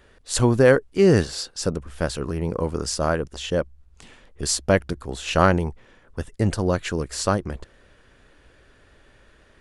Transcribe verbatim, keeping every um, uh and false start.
"So there is," said the professor, leaning over the side of the ship, his spectacles shining with intellectual excitement.